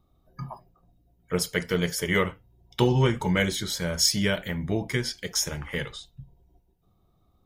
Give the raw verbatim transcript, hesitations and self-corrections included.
Respecto al exterior, todo el comercio se hacía en buques extranjeros.